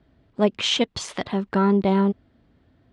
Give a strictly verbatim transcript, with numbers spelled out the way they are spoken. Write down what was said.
like ships that have gone down.